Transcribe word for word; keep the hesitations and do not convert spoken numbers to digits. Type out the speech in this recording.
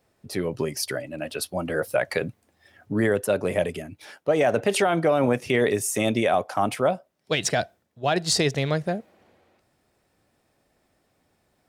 to oblique strain. And I just wonder if that could rear its ugly head again. But yeah, the pitcher I'm going with here is Sandy Alcantara. Wait, Scott, why did you say his name like that?